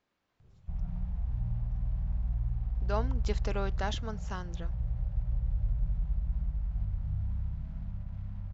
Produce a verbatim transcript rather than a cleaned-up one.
дом где второй этаж мансандра